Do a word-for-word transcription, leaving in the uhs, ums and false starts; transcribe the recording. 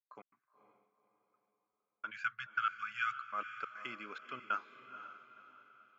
أن يثبتنا وإياكم على التوحيد والسنة